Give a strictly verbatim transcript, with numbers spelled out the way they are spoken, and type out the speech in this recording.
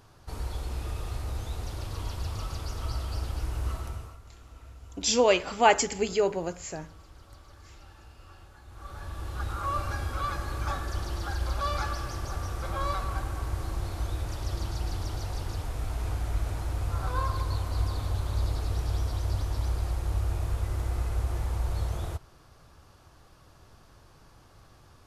джой хватит выебываться